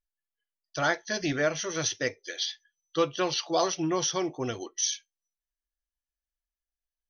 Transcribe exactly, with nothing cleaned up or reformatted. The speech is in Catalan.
Tracta diversos aspectes, tots els quals no són coneguts.